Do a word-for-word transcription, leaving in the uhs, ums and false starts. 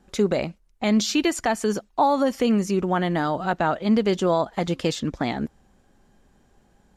Tube, and she discusses all the things you'd want to know about individual education plans.